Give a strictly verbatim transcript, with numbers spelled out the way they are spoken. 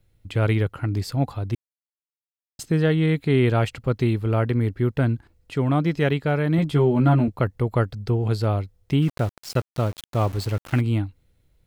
ਜਾਰੀ ਰੱਖਣ ਦੀ ਸਹੁੰ ਖਾਧੀ। ਦੱਸਦੇ ਜਾਈਏ ਕਿ ਰਾਸ਼ਟਰਪਤੀ ਵਲਾਡੀਮੀਰ ਪੁਟਿਨ ਚੋਣਾਂ ਦੀ ਤਿਆਰੀ ਕਰ ਰਹੇ ਨੇ ਜੋ ਉਹਨਾਂ ਨੂੰ ਘੱਟੋ ਘੱਟ ਦੋ ਹਜ਼ਾਰ ਤੀਹ ਤੱਕ ਸੱਤਾ 'ਚ ਕਾਬਜ਼ ਰੱਖਣਗੀਆਂ।